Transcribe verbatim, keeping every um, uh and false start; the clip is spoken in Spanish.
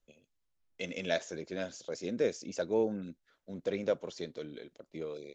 en, en las elecciones recientes y sacó un, un treinta por ciento el, el partido de,